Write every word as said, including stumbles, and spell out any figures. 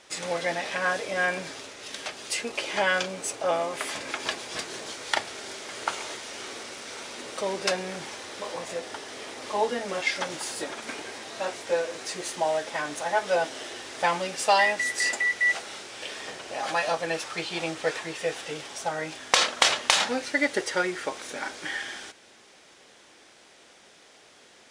So we're going to add in two cans of golden, what was it? Golden mushroom soup. That's the two smaller cans. I have the family sized. Yeah, my oven is preheating for three fifty. Sorry. I always forget to tell you folks that.